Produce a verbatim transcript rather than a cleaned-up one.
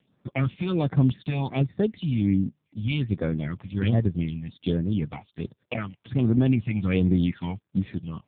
I feel like I'm still, I said to you years ago now, because you're ahead of me in this journey, you bastard. Um, some of the many things I envy you for, you should not.